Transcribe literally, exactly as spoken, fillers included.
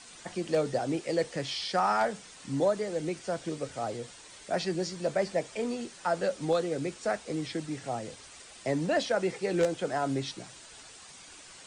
Rashi this is the base like any other Modeh or Miktzat, and he should be chayav. And this Rabbi Chia learns from our Mishnah.